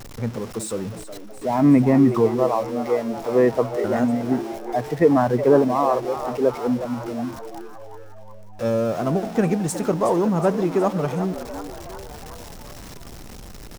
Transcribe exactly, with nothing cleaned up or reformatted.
انت بالقصه دي يا عم جامد والله العظيم جامد. طب ايه طب يعني اتفق مع الرجاله اللي معاها عربيات تجيلك امتى مثلا؟ آه انا ممكن اجيب الاستيكر بقى ويومها بدري كده واحنا رايحين